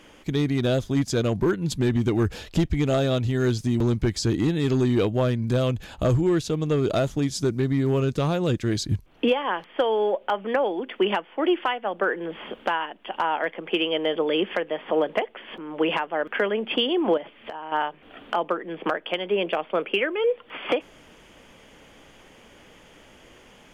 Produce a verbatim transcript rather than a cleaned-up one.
Canadian athletes and Albertans maybe that we're keeping an eye on here as the Olympics in Italy wind down. Uh, who are some of the athletes that maybe you wanted to highlight, Tracy? Yeah, so of note, we have forty-five Albertans that uh, are competing in Italy for this Olympics. We have our curling team with uh, Albertans Mark Kennedy and Jocelyn Peterman. Six